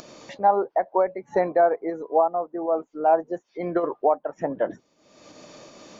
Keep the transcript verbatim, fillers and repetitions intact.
National Aquatic Centre is one of the world's largest indoor water centres.